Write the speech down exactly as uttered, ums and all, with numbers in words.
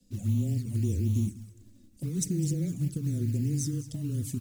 العمال اليهوديين. رئيس الوزراء أنتوني ألبانيزي قال في